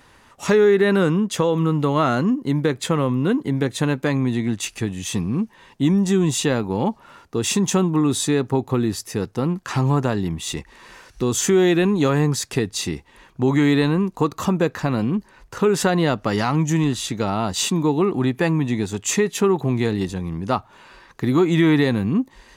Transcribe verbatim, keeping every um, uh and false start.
화요일에는 저 없는 동안 임백천 없는 임백천의 백뮤직을 지켜주신 임지훈 씨하고 또 신촌 블루스의 보컬리스트였던 강허달림 씨, 또 수요일에는 여행 스케치, 목요일에는 곧 컴백하는 털산이 아빠 양준일 씨가 신곡을 우리 백뮤직에서 최초로 공개할 예정입니다. 그리고 일요일에는